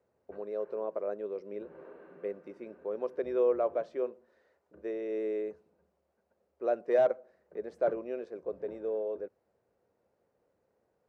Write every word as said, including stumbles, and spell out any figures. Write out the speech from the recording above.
Comunidad Autónoma para el año dos mil veinticinco. Hemos tenido la ocasión de plantear en estas reuniones el contenido del